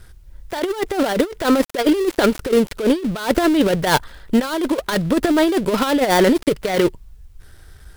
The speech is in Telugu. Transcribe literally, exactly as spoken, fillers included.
తరువాత వారు తమ శైలిని సంస్కరించుకొని బాదామి వద్ద నాలుగు అద్భుతమైన గుహాలయాలను చెక్కారు.